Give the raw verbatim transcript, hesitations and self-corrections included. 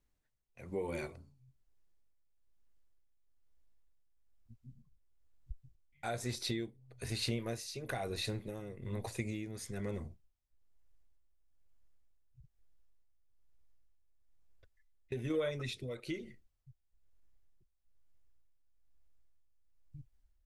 É boa ela. Assisti, assisti, mas assisti em casa. Assisti, não, não consegui ir no cinema, não. Você viu Ainda Estou Aqui?